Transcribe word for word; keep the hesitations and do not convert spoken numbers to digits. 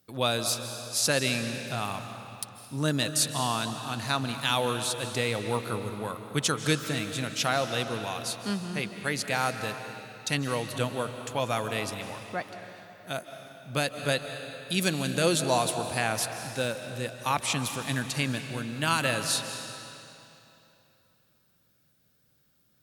was setting um, limits on, on how many hours a day a worker would work, which are good things, you know, child labor laws. Mm-hmm. Hey, praise God that ten-year-olds don't work twelve-hour days anymore. Right. Uh, but but even when those laws were passed, the, the options for entertainment were not as